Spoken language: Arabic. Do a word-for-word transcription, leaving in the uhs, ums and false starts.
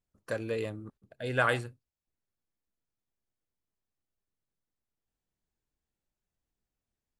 كان يعني قايله عايزه.